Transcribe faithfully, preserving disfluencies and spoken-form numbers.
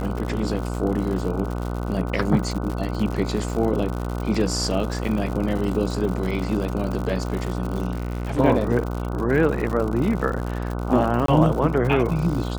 one picture he's like forty years old, and like every team that he pitches for, like he just sucks, and like whenever he goes to the Braves, he's like one of the best pitchers in the league. I forgot oh, that. Re- really, a reliever? No, uh, I don't know. I wonder who. I think he's